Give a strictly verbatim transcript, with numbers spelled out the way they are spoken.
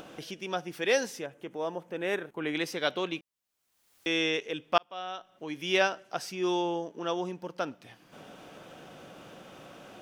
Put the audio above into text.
legítimas diferencias que podamos tener con la Iglesia Católica, eh, el Papa hoy día ha sido una voz importante.